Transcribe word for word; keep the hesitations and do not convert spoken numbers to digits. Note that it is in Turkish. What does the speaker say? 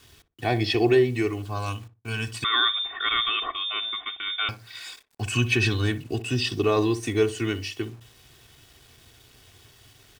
Ya geçe oraya gidiyorum falan. Böyle otuz üç yaşındayım. otuz üç yıldır ağzıma sigara sürmemiştim.